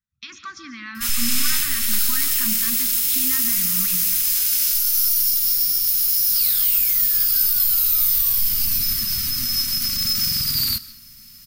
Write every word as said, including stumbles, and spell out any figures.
Es considerada como una de las mejores cantantes chinas del momento.